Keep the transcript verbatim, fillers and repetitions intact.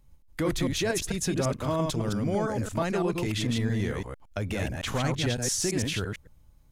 Go to jets pizza dot com to learn more and find a location near you. Again, try Jet's signature